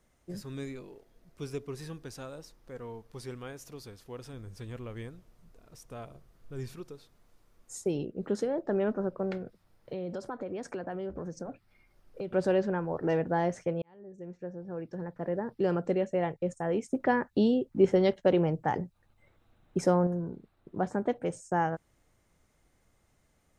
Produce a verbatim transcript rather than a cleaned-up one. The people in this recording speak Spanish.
que son medio, pues de por sí son pesadas, pero pues si el maestro se esfuerza en enseñarla bien, hasta la disfrutas. Sí, inclusive también me pasó con eh, dos materias que la también el profesor. El profesor es un amor, de verdad es genial, es de mis profesores favoritos en la carrera. Y las materias eran estadística y diseño experimental. Y son bastante pesadas.